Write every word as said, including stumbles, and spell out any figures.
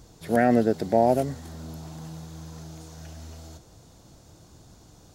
It's rounded at the bottom.